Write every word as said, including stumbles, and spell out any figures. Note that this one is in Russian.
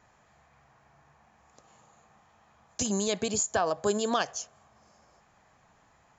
ты меня перестала понимать